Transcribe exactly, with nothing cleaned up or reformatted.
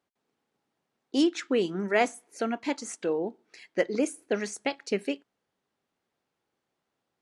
Each wing rests on a pedestal that lists the respective victims.